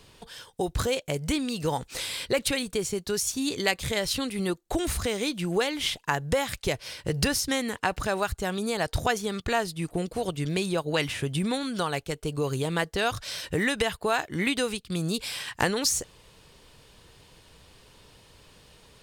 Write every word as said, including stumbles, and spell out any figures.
auprès des migrants. L'actualité, c'est aussi la création d'une confrérie du Welsh à Berck. Deux semaines après avoir terminé à la troisième place du concours du meilleur Welsh du monde dans la catégorie amateur, le Berquois Ludovic Mini annonce